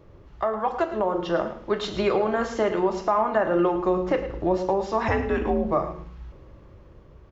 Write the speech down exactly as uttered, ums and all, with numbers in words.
A rocket launcher, which the owner said was found at a local tip, was also handed over.